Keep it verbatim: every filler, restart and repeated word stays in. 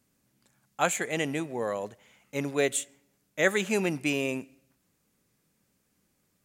Usher in a new world in which every human being